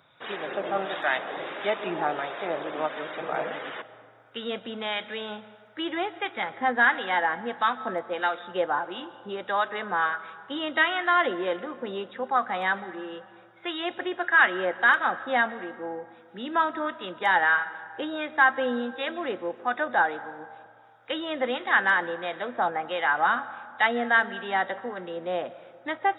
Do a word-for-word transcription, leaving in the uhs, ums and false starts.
ဒီလိုဆက်ဆောင်တဲ့တိုင်းရက်တင်ထားနိုင်တဲ့လို့ပြောချင်ပါတယ်။ကရင်ပြည်နယ်အတွင်းပြည်တွင်းစစ်တမ်းခံစားနေရတာနှစ်ပေါင်းခုနှစ်ဆယ်လောက်ရှိခဲ့ပါပြီ။ဒီအတောအတွင်းမှာကရင်တိုင်းရင်းသားတွေရဲ့လူ့ခွင့်ရေးချိုးဖောက်ခံရမှုတွေစစ်ရေးပဋိပက္ခတွေရဲ့တားကောင်ဖြစ်ရမှုတွေကိုမိမောင်းထိုးတင်ပြတာကရင်စာပေရင်ကျဲမှုတွေကိုဖော်ထုတ်တာတွေကိုကရင်သတင်းဌာနအနေနဲ့လှုံ့ဆော်နိုင်ခဲ့တာပါ။တိုင်းရင်းသားမီဒီယာတစ်ခုအနေနဲ့နှစ်